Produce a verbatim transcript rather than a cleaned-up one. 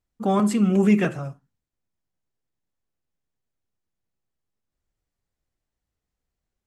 कौन सी मूवी का था?